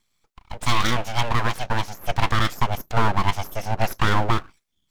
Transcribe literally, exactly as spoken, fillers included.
Sì, io ti sembra quasi come se stai preparando per esplodere, se stai super spray.